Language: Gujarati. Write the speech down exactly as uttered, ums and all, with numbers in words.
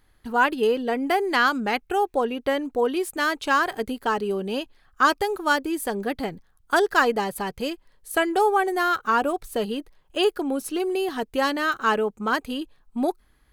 અઠવાડિયે લંડનના મેટ્રોપોલિટન પોલીસના ચાર અધિકારીઓને આતંકવાદી સંગઠન અલ કાયદા સાથે સંડોવણના આરોપ સહિત એક મુસ્લિમની હત્યાના આરોપમાંથી મુક્ત